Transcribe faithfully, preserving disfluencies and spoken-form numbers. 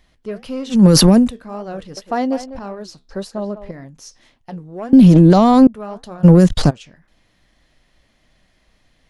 The occasion was one to call out his finest powers of personal appearance, and one he long dwelt on with pleasure.